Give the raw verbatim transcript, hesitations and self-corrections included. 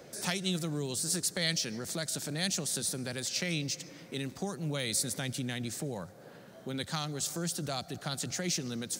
Tightening of the rules, this expansion reflects a financial system that has changed in important ways since nineteen ninety-four, when the Congress first adopted concentration limits